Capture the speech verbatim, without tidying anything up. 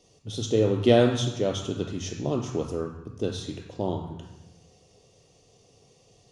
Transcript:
Missus Dale again suggested that he should lunch with her, but this he declined.